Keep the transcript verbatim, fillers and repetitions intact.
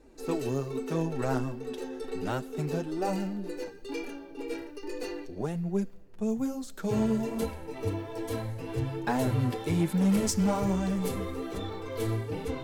The world go round, nothing but love. When whippoorwills call and evening is nigh,